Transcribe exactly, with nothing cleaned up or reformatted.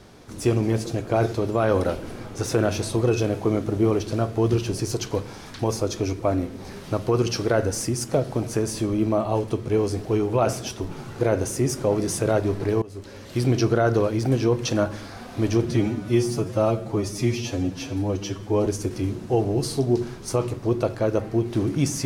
Cijenu mjesečne karte od dva eura za sve naše sugrađane koji imaju prebivalište na području Sisačko-moslavačke županije. Na području grada Siska koncesiju ima autoprijevoznik koji je u vlasništvu grada Siska. Ovdje se radi o prijevozu između gradova, između općina. Međutim, isto tako i Siščani će moći koristiti ovu uslugu svaki puta kada putuju iz